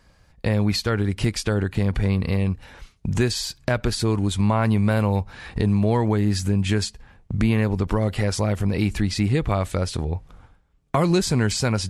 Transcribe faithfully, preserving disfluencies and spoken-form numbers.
and we started a Kickstarter campaign, and this episode was monumental in more ways than just being able to broadcast live from the A three C Hip Hop Festival. Our listeners sent us